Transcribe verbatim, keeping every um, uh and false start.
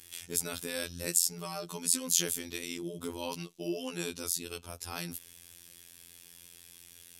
ist nach der letzten Wahl Kommissionschefin der E U geworden, ohne dass ihre Parteien